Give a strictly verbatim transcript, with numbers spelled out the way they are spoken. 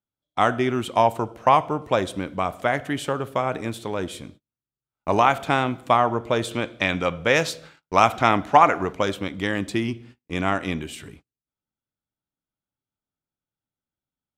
Our dealers offer proper placement by factory-certified installation, a lifetime fire replacement, and the best lifetime product replacement guarantee in our industry.